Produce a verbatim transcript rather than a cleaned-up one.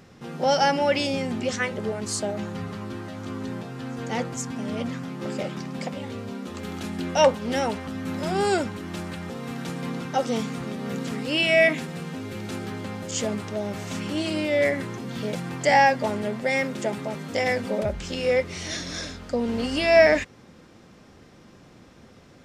Well, I'm already behind everyone, so that's bad. Okay, come here. Oh, no. Mm. Okay, through here. Jump off here. Hit that, go on the ramp, jump up there, go up here, go in the air.